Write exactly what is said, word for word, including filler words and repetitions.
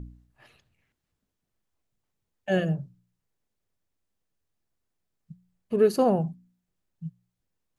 예. 그래서